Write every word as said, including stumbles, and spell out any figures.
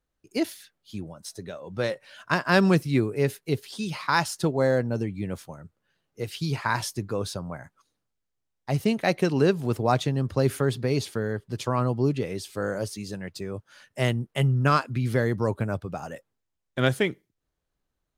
if he wants to go. But I, I'm with you. If if he has to wear another uniform, if he has to go somewhere, I think I could live with watching him play first base for the Toronto Blue Jays for a season or two and and not be very broken up about it. And I think